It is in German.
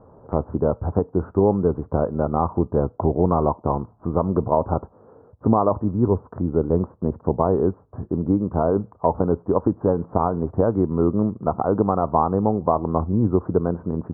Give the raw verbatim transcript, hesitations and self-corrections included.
Fast wie der perfekte Sturm, der sich da in der Nachhut der Corona-Lockdowns zusammengebraut hat. Zumal auch die Viruskrise längst nicht vorbei ist. Im Gegenteil, auch wenn es die offiziellen Zahlen nicht hergeben mögen, nach allgemeiner Wahrnehmung waren noch nie so viele Menschen infiziert